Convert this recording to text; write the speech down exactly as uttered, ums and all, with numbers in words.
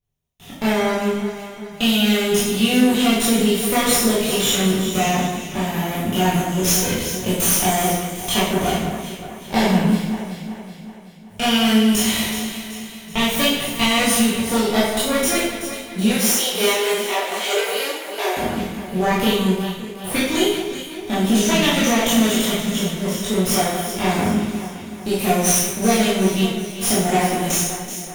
Um, and you head to the first location that uh, Gavin listed. It's uh, Taco Bell. Um, and I think as you pull up towards it, you see Gavin out ahead of you, uh, walking quickly. Um, he's trying not to draw too much attention to himself, um, because running would be somewhat obvious.